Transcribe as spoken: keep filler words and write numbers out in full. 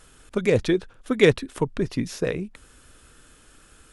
Forget it, forget it, for pity's sake.